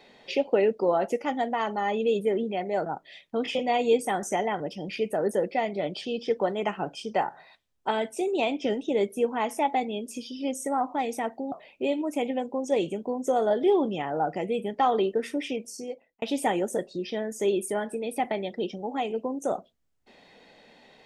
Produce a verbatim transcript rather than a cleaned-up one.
是回国去看看爸妈，因为已经有一年没有了。同时呢，也想选两个城市走一走、转转，吃一吃国内的好吃的。呃，今年整体的计划，下半年其实是希望换一下工，因为目前这份工作已经工作了六年了，感觉已经到了一个舒适区，还是想有所提升，所以希望今年下半年可以成功换一个工作。